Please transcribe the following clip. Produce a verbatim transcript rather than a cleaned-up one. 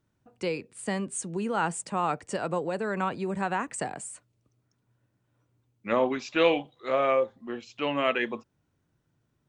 Update since we last talked about whether or not you would have access. No, we still uh, we're still not able to.